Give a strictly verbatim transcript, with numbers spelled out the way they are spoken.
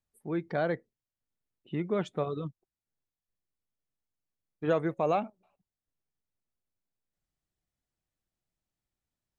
Ui, cara, que gostoso. Tu já ouviu falar?